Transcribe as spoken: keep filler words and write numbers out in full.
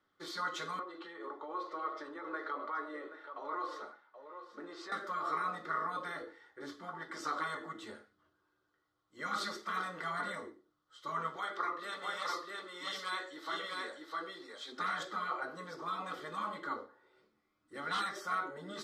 Всего чиновники руководства акционерной компании «Алроса», Министерство охраны природы Республики Саха-Якутия. Иосиф Сталин говорил, что у любой проблеме есть проблеме имя и фамилия. И фамилия. Считаю, что одним из главных виновников является министр